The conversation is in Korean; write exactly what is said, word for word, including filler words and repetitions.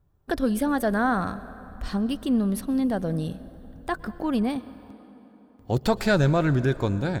그러니까 더 이상하잖아. 방귀 낀 놈이 성낸다더니 딱 그 꼴이네. 어떻게 해야 내 말을 믿을 건데?